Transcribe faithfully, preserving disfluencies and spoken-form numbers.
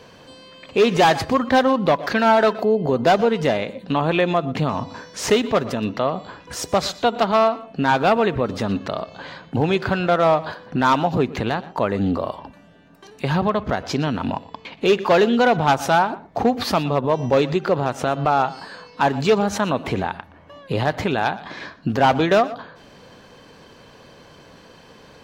এই ଯାଜପୁର ଠାରୁ ଦକ୍ଷିଣ ଆଡ଼କୁ ଗୋଦାବରୀ ଯାଏ ନହେଲେ ମଧ୍ୟ ସେହି ପର୍ଯ୍ୟନ୍ତ ସ୍ପଷ୍ଟତଃ ନାଗାବଳୀ ପର୍ଯ୍ୟନ୍ତ ଭୂମିଖଣ୍ଡର ନାମ ହୋଇଥିଲା କଳିଙ୍ଗ। ଏହା ବଡ଼ ପ୍ରାଚୀନ ନାମ। ଏହି କଳିଙ୍ଗର ଭାଷା ଖୁବ୍ ସମ୍ଭବ ବୈଦିକ ଭାଷା ବା ଆର୍ଯ୍ୟ ଭାଷା ନଥିଲା। ଏହା ଥିଲା ଦ୍ରାବିଡ଼